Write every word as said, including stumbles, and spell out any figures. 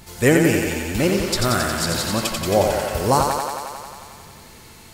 There may be many times as much water locked